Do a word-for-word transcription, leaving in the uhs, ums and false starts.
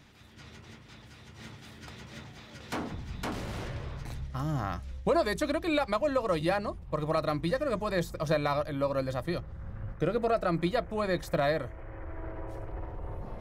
Ah. Bueno, de hecho creo que la, me hago el logro ya, ¿no? Porque por la trampilla creo que puedes... O sea, el, el logro, el desafío. Creo que por la trampilla puede extraer.